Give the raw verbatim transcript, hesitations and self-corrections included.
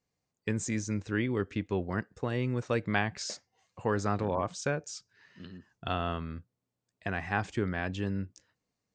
in season three where people weren't playing with like max horizontal offsets. Mm-hmm. Um, and I have to imagine